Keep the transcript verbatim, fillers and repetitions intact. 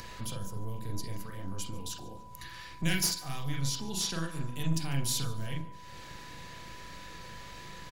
I'm sorry, for Wilkins and for Amherst Middle School. Next, uh, we have a school start and end time survey.